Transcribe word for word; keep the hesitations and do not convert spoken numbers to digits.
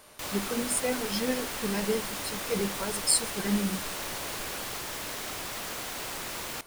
Le commissaire juge que Madeleine, sur québécoise, souffre d'anémie.